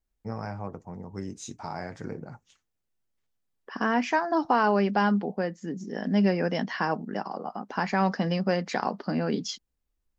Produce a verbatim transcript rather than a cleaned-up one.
运动爱好的朋友会一起爬呀之类的。爬山的话，我一般不会自己，那个有点太无聊了。爬山我肯定会找朋友一起。